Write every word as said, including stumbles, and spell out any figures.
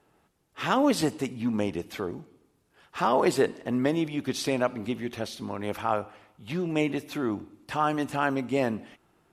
How is it that you made it through? How is it, and many of you could stand up and give your testimony of how you made it through time and time again.